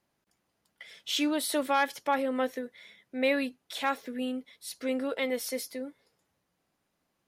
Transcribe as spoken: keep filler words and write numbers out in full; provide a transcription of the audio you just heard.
She was survived by her mother, Mary Catherine Springer, and a sister.